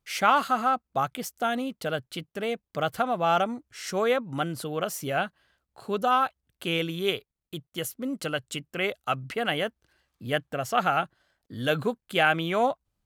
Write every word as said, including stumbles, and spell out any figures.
शाहः पाकिस्तानीचलच्चित्रे प्रथमवारं शोयब् मन्सूरस्य खुदा के लिए इत्यस्मिन् चलच्चित्रे अभ्यनयत् यत्र सः लघुक्यामियो